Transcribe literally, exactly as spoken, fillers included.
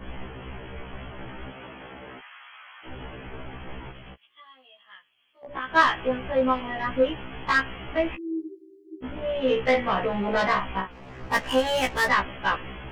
ใช่ค่ะตั๊กอะยังเคยมองเลยนะเฮ้ยตั๊กไม่ใช่ที่เป็นหมอดูระดับแบบประเทศระดับแบบ